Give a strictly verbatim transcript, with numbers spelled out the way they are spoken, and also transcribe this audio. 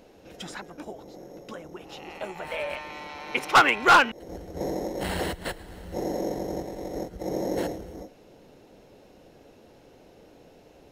We've just had reports. The Blair Witch is over there. It's coming! Run!